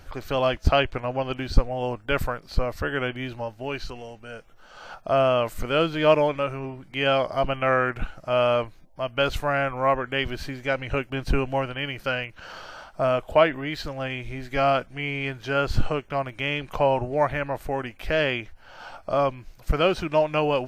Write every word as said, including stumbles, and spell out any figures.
feel like typing. I wanted to do something a little different, so I figured I'd use my voice a little bit. Uh, for those of y'all don't know who, yeah, I'm a nerd. Uh, my best friend, Robert Davis, he's got me hooked into it more than anything. Uh, quite recently, he's got me and Jess hooked on a game called Warhammer forty K. Um, for those who don't know what